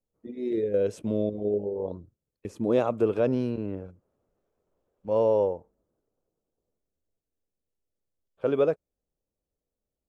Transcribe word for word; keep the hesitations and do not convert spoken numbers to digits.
في اسمه اسمه ايه، عبد الغني. اه. خلي بالك.